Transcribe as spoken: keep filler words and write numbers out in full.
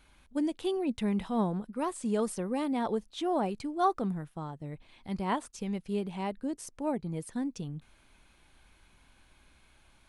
When the king returned home, Graciosa ran out with joy to welcome her father and asked him if he had had good sport in his hunting.